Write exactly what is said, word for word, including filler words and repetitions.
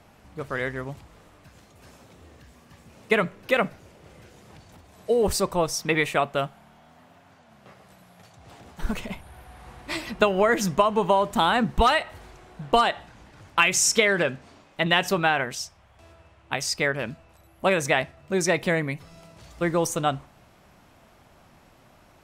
Go for an air dribble. Get him! Get him! Oh, so close. Maybe a shot, though. Okay. The worst bump of all time, but... But... I scared him. And that's what matters. I scared him. Look at this guy. Look at this guy carrying me. Three goals to none.